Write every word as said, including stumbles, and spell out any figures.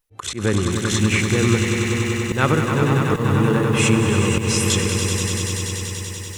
Křiveným křížkem na vrcholu prohnilé šindelové střechy.